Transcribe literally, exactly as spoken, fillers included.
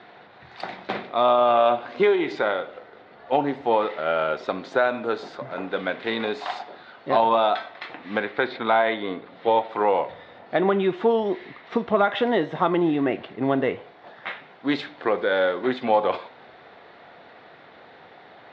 Uh, here is uh, only for uh, some samples and the maintenance. Yeah. Our manufacturing line in fourth floor. And when you full full production is how many you make in one day? Which pro uh, which model?